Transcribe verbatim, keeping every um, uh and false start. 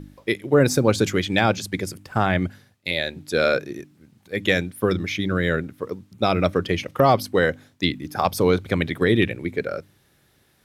it, we're in a similar situation now just because of time and, uh, it, again, for the machinery or for not enough rotation of crops where the, the topsoil is becoming degraded and we could uh,